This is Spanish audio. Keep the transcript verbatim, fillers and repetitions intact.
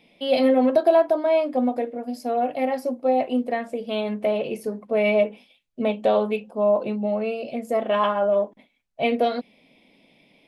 Y en el momento que la tomé, como que el profesor era súper intransigente y súper metódico y muy encerrado. Entonces,